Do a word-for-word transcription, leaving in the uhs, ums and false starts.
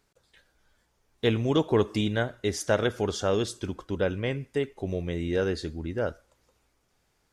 El muro cortina está reforzado estructuralmente como medida de seguridad.